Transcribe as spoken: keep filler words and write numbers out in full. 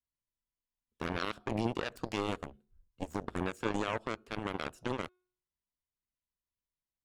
Danach beginnt er zu gären. Diese Brennnesseljauche kann man als Dünger